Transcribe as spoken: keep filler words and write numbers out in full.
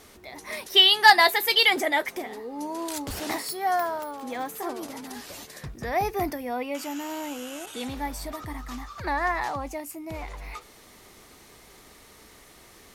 品がなさすぎるんじゃなくて。おお、それしやよそ見だなんて随分と余裕じゃない。君が一緒だからかな。まあお上手ね。